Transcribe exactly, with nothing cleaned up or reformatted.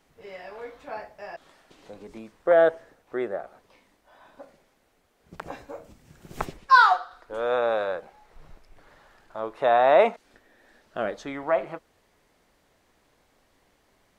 Yeah, we're trying that. Take a deep breath. Breathe out. Oh! Good. Okay. All right, so your right hip.